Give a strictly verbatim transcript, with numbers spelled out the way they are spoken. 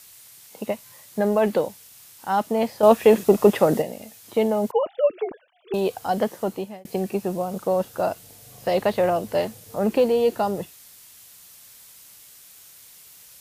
ठीक है। नंबर दो, आपने सॉफ्ट ड्रिंक्स बिल्कुल छोड़ देने हैं। जिन लोगों को की आदत होती है, जिनकी ज़ुबान को उसका जायका चढ़ा होता है, उनके लिए ये काम